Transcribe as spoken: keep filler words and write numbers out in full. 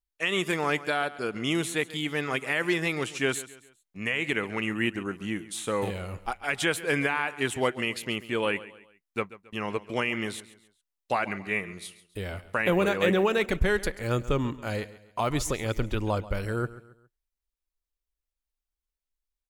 anything like that. The music, even like everything was just negative when you read the reviews. So yeah. I, I just, and that is what makes me feel like the, you know, the blame is Platinum Games. Yeah. Frankly. And when I, like, and then when I compare it to Anthem, I obviously Anthem did a lot better.